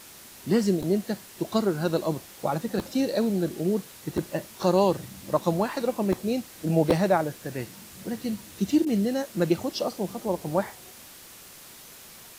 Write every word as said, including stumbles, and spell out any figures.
لازم ان انت تقرر هذا الامر. وعلى فكره كتير قوي من الامور بتبقى قرار رقم واحد، رقم اثنين المجاهده على الثبات، ولكن كتير مننا ما بياخدش اصلا خطوه رقم واحد.